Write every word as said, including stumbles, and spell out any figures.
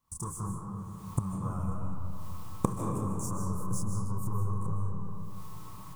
different, and uh, it, it, it's, uh, it seems like I feel like uh,